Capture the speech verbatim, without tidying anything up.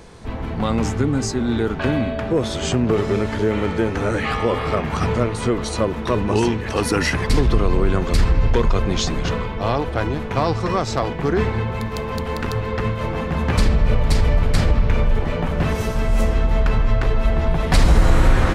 Маңызды мәселелердің... Осы үшін бір күні Кремльден ай қорқам, қатаң сөгіс салып қалмасын. Ол таза жігіт. Бұл туралы ойланған. Қорқатын ештеңе жоқ. Ал қане, талқыға салып көрейік.